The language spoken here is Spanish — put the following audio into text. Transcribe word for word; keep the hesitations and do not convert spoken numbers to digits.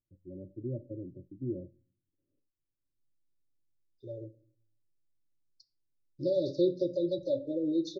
La mayoría fueron positivas. Claro. No, estoy totalmente de acuerdo. De hecho,